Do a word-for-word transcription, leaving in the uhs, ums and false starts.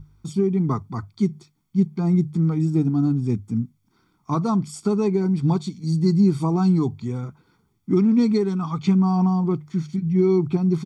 söyleyeyim bak bak git. Git ben gittim izledim analiz ettim. Adam stada gelmiş maçı izlediği falan yok ya. Önüne gelene hakeme ana avrat küfür diyor. Kendi